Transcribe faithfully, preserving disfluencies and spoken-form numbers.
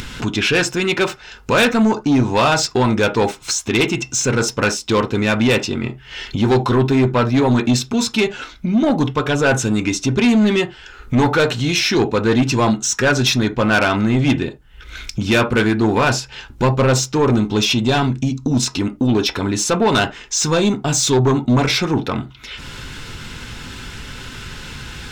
путешественников, поэтому и вас он готов встретить с распростертыми объятиями. Его крутые подъемы и спуски могут показаться негостеприимными, но как еще подарить вам сказочные панорамные виды? Я проведу вас по просторным площадям и узким улочкам Лиссабона своим особым маршрутом.